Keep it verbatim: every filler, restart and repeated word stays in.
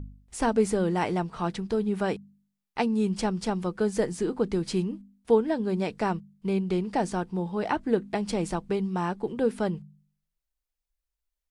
Sao bây giờ lại làm khó chúng tôi như vậy? Anh nhìn chằm chằm vào cơn giận dữ của Tiểu Chính, vốn là người nhạy cảm nên đến cả giọt mồ hôi áp lực đang chảy dọc bên má cũng đôi phần.